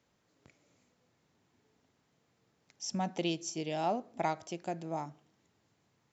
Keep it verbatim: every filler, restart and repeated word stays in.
смотреть сериал практика два